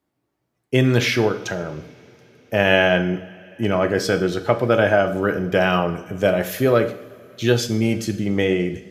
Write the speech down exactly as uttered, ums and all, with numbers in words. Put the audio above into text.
in the short term. And, you know, like I said, there's a couple that I have written down that I feel like just need to be made